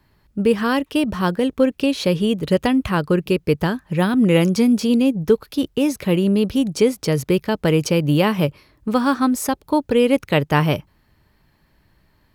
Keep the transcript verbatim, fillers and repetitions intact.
बिहार के भागलपुर के शहीद रतन ठाकुर के पिता रामनिरंजन जी ने दुःख की इस घड़ी में भी जिस जज़्बे का परिचय दिया है, वह हम सबको प्रेरित करता है।